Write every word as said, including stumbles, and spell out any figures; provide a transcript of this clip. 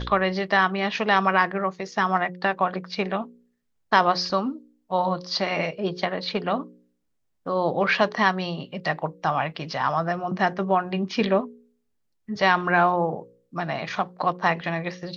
করে, যেটা আমি আসলে আমার আগের অফিসে আমার একটা কলিগ ছিল তাবাসসুম, ও হচ্ছে এইচআর এ ছিল। তো ওর সাথে আমি এটা করতাম আর কি, যে আমাদের মধ্যে এত বন্ডিং ছিল যে আমরাও মানে সব কথা একজনের কাছে